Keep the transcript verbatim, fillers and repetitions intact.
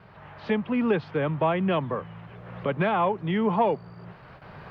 Simply list them by number. But now, new hope.